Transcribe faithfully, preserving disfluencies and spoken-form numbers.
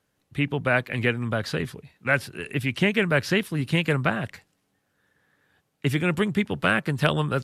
people back and getting them back safely. That's if you can't get them back safely, you can't get them back. If you're going to bring people back and tell them that